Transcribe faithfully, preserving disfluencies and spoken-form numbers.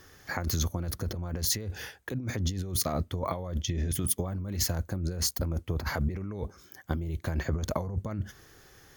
ሓንቲ ዝኾነት ከተማ ደሴ ቅድሚ ሕጂ ዘውጻእቶ ኣዋጅ ህጹጽዋን መሊሳ ከም ዘስጠመቶ ተሓቢሩሉ ኣሜሪካን ሕብረት ኣውሮፓን